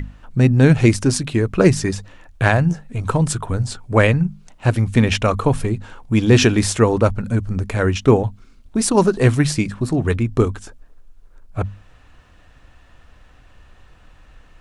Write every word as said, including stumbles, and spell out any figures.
made no haste to secure places, and, in consequence, when, having finished our coffee, we leisurely strolled up and opened the carriage door, we saw that every seat was already booked. A